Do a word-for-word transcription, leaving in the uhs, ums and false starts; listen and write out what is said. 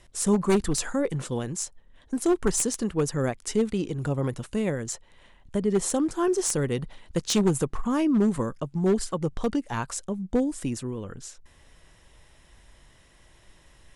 So great was her influence, and so persistent was her activity in government affairs, that it is sometimes asserted that she was the prime mover of most of the public acts of both these rulers.